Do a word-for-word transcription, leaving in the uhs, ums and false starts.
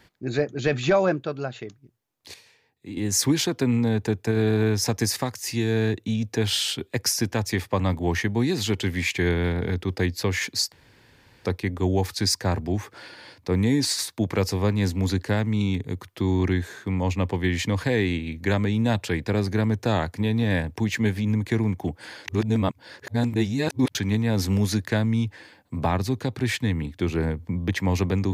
że, że wziąłem to dla siebie. Słyszę tę satysfakcję i też ekscytację w pana głosie, bo jest rzeczywiście tutaj coś z takiego łowcy skarbów. To nie jest współpracowanie z muzykami, których można powiedzieć, no hej, gramy inaczej, teraz gramy tak, nie, nie, pójdźmy w innym kierunku. Mam do czynienia z muzykami bardzo kapryśnymi, którzy być może będą